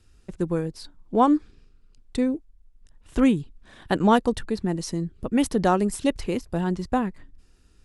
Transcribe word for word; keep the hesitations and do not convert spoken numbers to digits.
the words one, two, three, and Michael took his medicine, but Mister Darling slipped his behind his back.